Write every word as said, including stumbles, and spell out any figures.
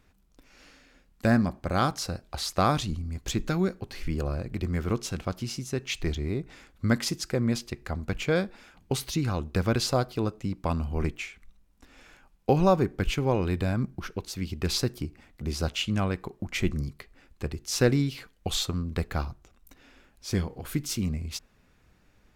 Téma práce a stáří mě přitahuje od chvíle, kdy mi v roce dva tisíce čtyři v mexickém městě Campeche ostříhal devadesátiletý pan holič. O hlavy pečoval lidem už od svých deseti, kdy začínal jako učedník, tedy celých osm dekád. Z jeho oficíny